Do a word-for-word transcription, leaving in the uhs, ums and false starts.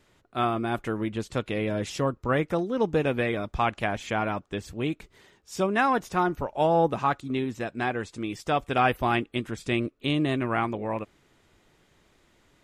um, after we just took a, a short break. A little bit of a, a podcast shout-out this week. So now it's time for all the hockey news that matters to me, stuff that I find interesting in and around the world.